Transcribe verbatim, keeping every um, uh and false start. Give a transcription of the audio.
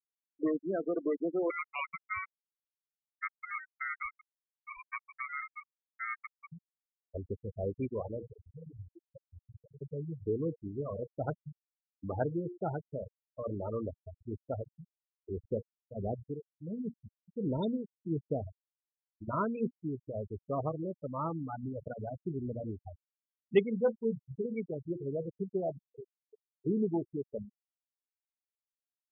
देखिए अगर देखें तो बल्कि सोसाइटी को अलग चाहिए। दोनों चीज़ें औरत का हक है, बाहर भी उसका हक है और मानव लगता है उसका हक है। उसका आज़ाद पूरे नहीं तो नाम ही इस चीज़ का है, नाम ही इस चीज़ का है कि शौहर ने तमाम माली अखराजात की जिम्मेदारी उठाई। लेकिन जब कोई दूसरे की कैफियत हो जाए तो फिर तो आप रीनिगोशिएट करना